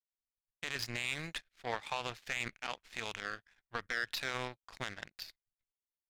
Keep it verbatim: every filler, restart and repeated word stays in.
It is named for Hall of Fame outfielder Roberto Clemente.